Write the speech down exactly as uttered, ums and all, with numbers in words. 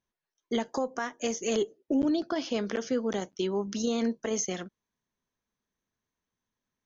La copa es el único ejemplo figurativo bien preservado.